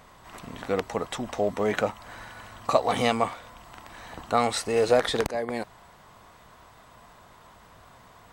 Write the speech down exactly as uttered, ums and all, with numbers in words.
He's got to put a two-pole breaker, cutler hammer downstairs. Actually, the guy ran